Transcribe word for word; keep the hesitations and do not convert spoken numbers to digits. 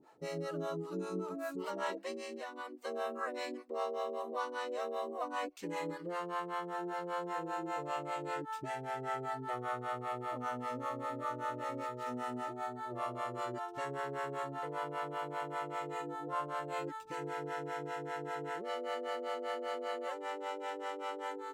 In the blue moonlight beyond the rainbow, I can I can